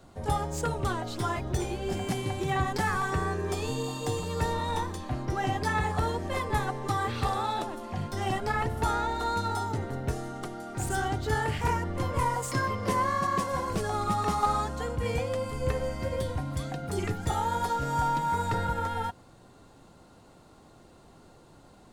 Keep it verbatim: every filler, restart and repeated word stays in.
Thought so much like me, Yana Mila. When I open up my heart, then I found such a happiness I never known to be before.